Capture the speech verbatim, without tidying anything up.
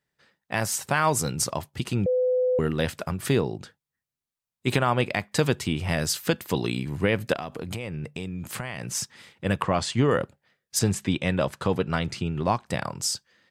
as thousands of Peking were left unfilled. Economic activity has fitfully revved up again in France and across Europe since the end of COVID nineteen lockdowns,